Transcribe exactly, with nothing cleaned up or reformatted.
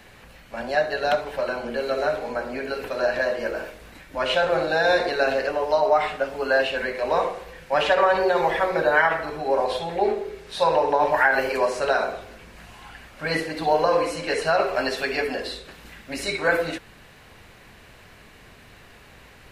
من يهد الله فلا مضل له ومن يضلل فلا هادي له وأشهد أن لا إله إلا الله وحده لا شريك له وأشهد أن محمدا عبده ورسوله صلى الله عليه وسلم. Praise be to Allah, we seek His help and His forgiveness. We seek refuge